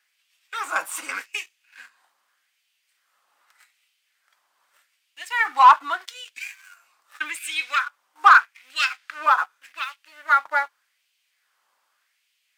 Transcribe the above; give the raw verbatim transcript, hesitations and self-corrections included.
Does that see me? Is there a wop monkey? Let me see you wop, wop, wop, wop, wop, wop, wop.